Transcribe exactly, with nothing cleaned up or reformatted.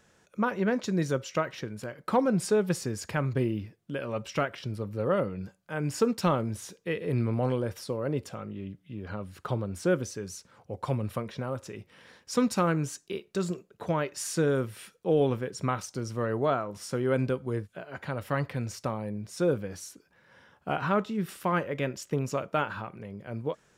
Matt, you mentioned these abstractions. Common services can be little abstractions of their own. And sometimes in monoliths, or anytime you, you have common services or common functionality, sometimes it doesn't quite serve all of its masters very well. So you end up with a kind of Frankenstein service. Uh, how do you fight against things like that happening? And what